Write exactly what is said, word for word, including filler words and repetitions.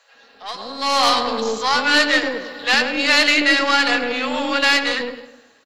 الله الصمد لم يلد ولم يولد